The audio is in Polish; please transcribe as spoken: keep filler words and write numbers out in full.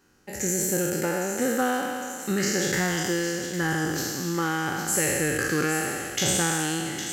Jak to ze stereotypami bywa, myślę, że każdy naród ma cechy, które czasami